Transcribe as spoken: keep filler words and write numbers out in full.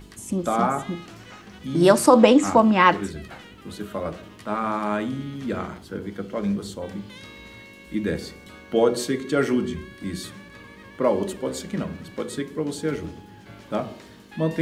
Sim, tá, sim, sim. E, e eu sou bem esfomeada. Por exemplo, você fala tá, e a, você vai ver que a tua língua sobe e desce. Pode ser que te ajude isso. Para outros pode ser que não, mas pode ser que para você ajude, tá? Mantenha